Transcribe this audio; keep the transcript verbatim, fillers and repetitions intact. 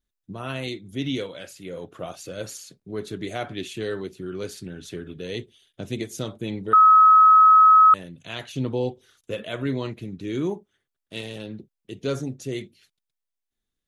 my video S E O process, which I'd be happy to share with your listeners here today. I think it's something very and actionable that everyone can do, and it doesn't take